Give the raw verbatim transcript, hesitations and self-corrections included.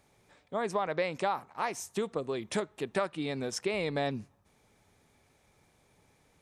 You always want to bank on. I stupidly took Kentucky in this game, and